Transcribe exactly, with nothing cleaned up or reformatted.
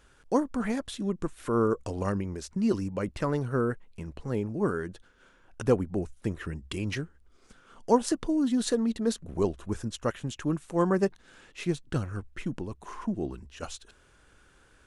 Or perhaps you would prefer alarming Miss Neely by telling her, in plain words, that we both think her in danger. Or suppose you send me to Miss Gwilt with instructions to inform her that she has done her pupil a cruel injustice.